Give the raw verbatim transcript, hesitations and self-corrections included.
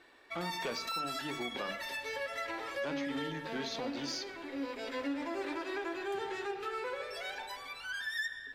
un place Colombier Vauban, vingt-huit mille deux cent dix.